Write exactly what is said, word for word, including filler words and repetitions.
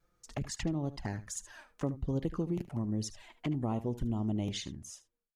external attacks from political reformers and rival denominations.